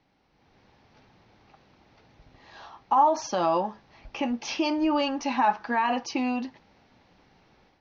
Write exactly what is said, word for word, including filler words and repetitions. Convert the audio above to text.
Also, continuing to have gratitude